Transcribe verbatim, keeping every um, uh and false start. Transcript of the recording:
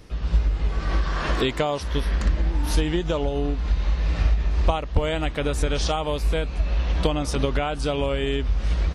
I kao što se i videlo u par poena kada se rešavao set, to nam se događalo i